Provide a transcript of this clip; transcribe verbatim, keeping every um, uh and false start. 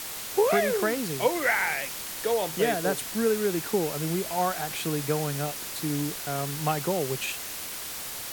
Woo! Pretty crazy. All right. Go on, people. Yeah, that's really, really cool. I mean, we are actually going up to um, my goal, which